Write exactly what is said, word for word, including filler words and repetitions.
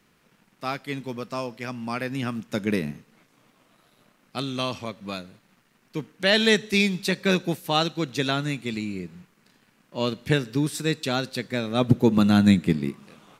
ताकि इनको बताओ कि हम माड़े नहीं, हम तगड़े हैं। अल्लाह अकबर। तो पहले तीन चक्कर कुफ्फार को जलाने के लिए और फिर दूसरे चार चक्कर रब को मनाने के लिए।